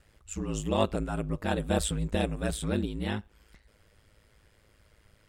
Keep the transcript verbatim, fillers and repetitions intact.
sullo slot, andare a bloccare verso l'interno, verso la linea,